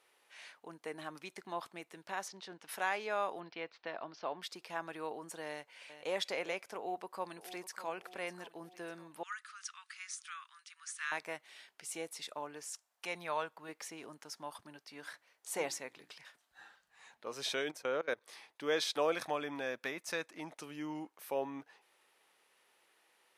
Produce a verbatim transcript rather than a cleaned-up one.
Und dann haben wir weitergemacht mit dem Passenger und der Freya. Und jetzt äh, am Samstag haben wir ja unsere erste Elektro oben gekommen mit Fritz Kalkbrenner und dem Oracles Orchestra. Und ich muss sagen, bis jetzt ist alles genial gut gewesen und das macht mich natürlich sehr, sehr glücklich. Das ist schön zu hören. Du hast neulich mal in einem B Z-Interview vom